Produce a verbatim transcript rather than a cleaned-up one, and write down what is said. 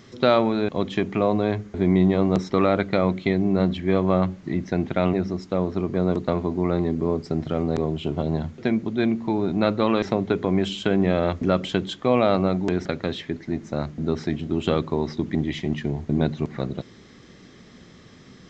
Został ocieplony, wymieniona stolarka okienna, drzwiowa i centralnie zostało zrobione, bo tam w ogóle nie było centralnego ogrzewania. W tym budynku na dole są te pomieszczenia dla przedszkola, a na górze jest taka świetlica dosyć duża, około sto pięćdziesiąt metrów kwadratowych.